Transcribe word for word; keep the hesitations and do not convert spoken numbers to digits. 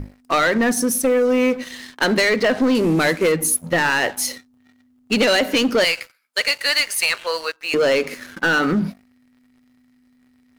are necessarily. Um, there are definitely markets that, you know, I think like like a good example would be like um,